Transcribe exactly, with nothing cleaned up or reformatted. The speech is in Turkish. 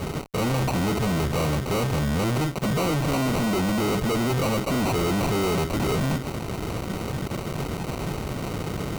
Ama anlatımda sağlıklar, mevcut tıbba insanlıkında gibi yapılabilir ama kimseleri severek biliyorum.